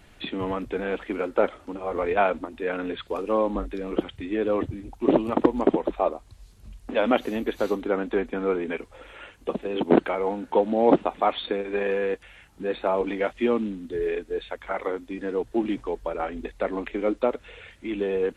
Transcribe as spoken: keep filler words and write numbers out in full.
mantener Gibraltar, una barbaridad. Mantenían el escuadrón, mantenían los astilleros, incluso de una forma forzada. Y además tenían que estar continuamente metiendo dinero. Entonces buscaron cómo zafarse de, de esa obligación de, de sacar dinero público para inyectarlo en Gibraltar, y le